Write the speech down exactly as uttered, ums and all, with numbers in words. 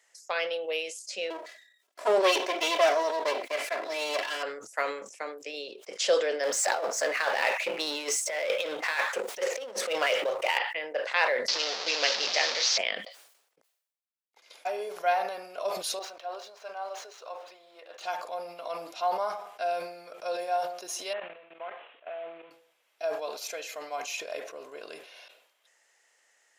finding ways to collate the data a little bit differently um, from from the, the children themselves, and how that can be used to impact the things we might look at and the patterns we, we might need to understand. I ran an open source intelligence analysis of the attack on, on Palma um, earlier this year in March. Um, uh, well, it stretched from March to April, really.